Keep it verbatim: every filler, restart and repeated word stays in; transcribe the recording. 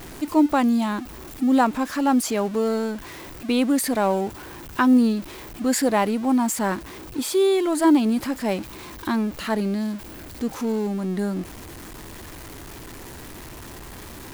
बे कम्पानिया मुलाम्फा खालामसेयावबो बे बोसोराव आंनि बोसोरारि ब'नासआ इसेल' जानायनि थाखाय आं थारैनो दुखु मोनदों।